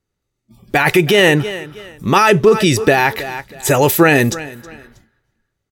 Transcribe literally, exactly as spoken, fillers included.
Back again. My bookie's back. Tell a friend.